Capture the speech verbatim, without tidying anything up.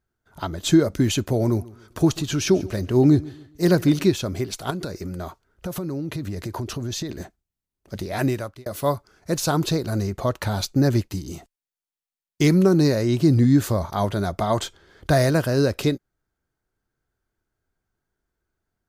amatørbøsseporno, prostitution blandt unge eller hvilke som helst andre emner, der for nogen kan virke kontroversielle. Og det er netop derfor, at samtalerne i podcasten er vigtige. Emnerne er ikke nye for Out and About, der allerede er kendt